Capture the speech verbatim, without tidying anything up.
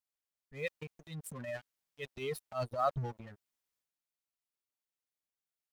ਫੇਰ ਇੱਕ ਦਿਨ ਸੁਣਿਆ ਕਿ ਦੇਸ ਆਜ਼ਾਦ ਹੋ ਗਿਆ।